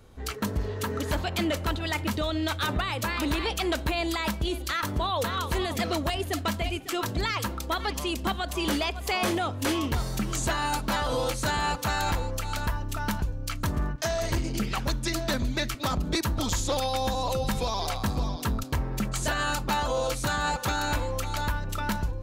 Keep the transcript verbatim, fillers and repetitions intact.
We suffer in the country like you don't know our right. We living in the pain like it's our fault. Sinners every way, sympathetic to blight. Poverty, poverty, let's say no. Mm. Saka, oh Saka. Hey, what did they make my people suffer? Saka, oh Saka.